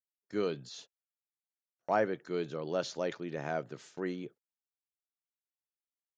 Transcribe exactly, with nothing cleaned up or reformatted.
goods. Private goods are less likely to have the free